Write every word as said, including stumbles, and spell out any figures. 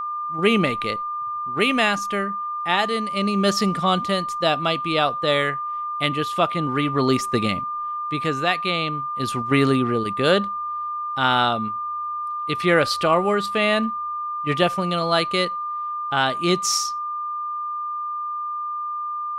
remake it, remaster, add in any missing content that might be out there, and just fucking re-release the game. Because that game is really, really good. Um, if you're a Star Wars fan, you're definitely going to like it. Uh, it's...